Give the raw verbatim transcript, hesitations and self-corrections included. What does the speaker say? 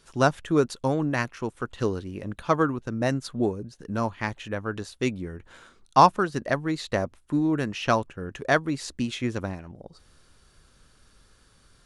Left to its own natural fertility and covered with immense woods that no hatchet ever disfigured, offers at every step food and shelter to every species of animals.